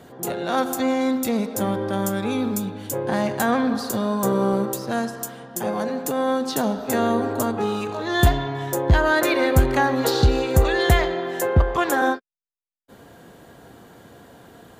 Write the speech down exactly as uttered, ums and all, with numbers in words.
Your loving totally me. I am so obsessed. I want to chop your kobe. Ule, nobody de wakamishi. Ule, open up.